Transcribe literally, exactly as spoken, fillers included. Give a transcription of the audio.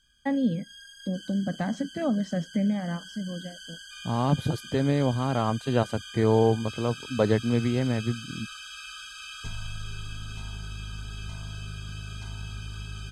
नहीं है, तो तुम बता सकते हो अगर सस्ते में आराम से हो जाए तो। आप सस्ते में वहाँ आराम से जा सकते हो, मतलब बजट में भी है, मैं भी